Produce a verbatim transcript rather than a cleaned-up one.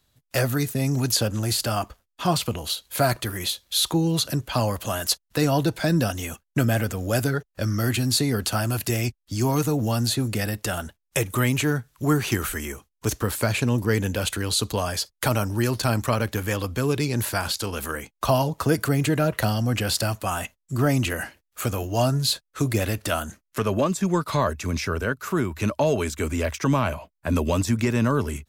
everything would suddenly stop. Hospitals, factories, schools, and power plants, they all depend on you. No matter the weather, emergency, or time of day, you're the ones who get it done. At Grainger, we're here for you with professional-grade industrial supplies. Count on real-time product availability and fast delivery. Call, click Grainger dot com, or just stop by. Grainger, for the ones who get it done. For the ones who work hard to ensure their crew can always go the extra mile, and the ones who get in early